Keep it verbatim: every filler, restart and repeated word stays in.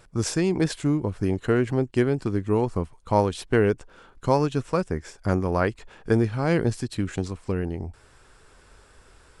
The same is true of the encouragement given to the growth of college spirit, college athletics, and the like in the higher institutions of learning.